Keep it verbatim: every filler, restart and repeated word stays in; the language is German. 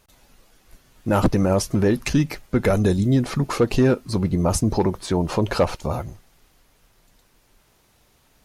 Nach dem Ersten Weltkrieg begann der Linienflugverkehr sowie die Massenproduktion von Kraftwagen.